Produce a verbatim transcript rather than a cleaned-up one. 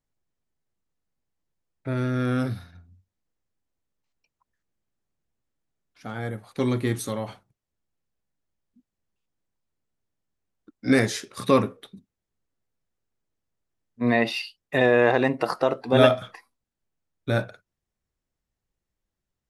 آه مش عارف اختار لك ايه بصراحة. ماشي اخترت. ماشي. أه هل انت اخترت بلد؟ لا. لا.